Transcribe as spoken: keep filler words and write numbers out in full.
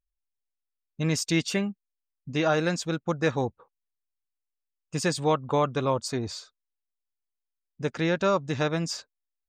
In his teaching, the islands will put their hope. This is what God the Lord says. The Creator of the heavens